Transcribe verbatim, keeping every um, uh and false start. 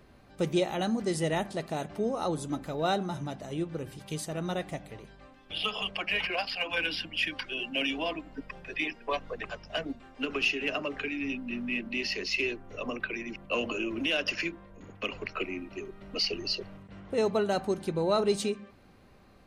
په دې اړه مو د زراعت له کارپوه او ځمکوال محمد ایوب رفیقي سره مرکه کړې. زه خو په دې جرأت سره ویلی شم چې نړیوالو په دې ارتباط باندې قطعا نه بشري عمل کړی دي، نه سیاسي عمل کړی دي او نه عاطفي برخورد کړی دي مسلې سره. په یو بل راپور کې به واورئ چې